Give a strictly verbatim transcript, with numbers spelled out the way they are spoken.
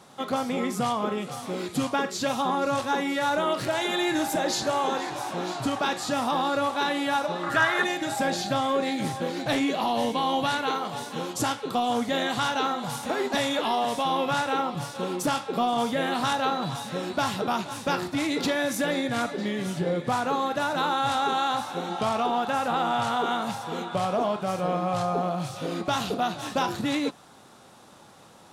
میذاری تو بچه ها رو غیرا خیلی دوستش داری تو بچه ها رو غیرا خیلی دوستش داری ای آب آورم سقای حرم ای آب آورم سقای حرم به به وقتی که زینب میگه برادرم برادرم برادرم به به وقتی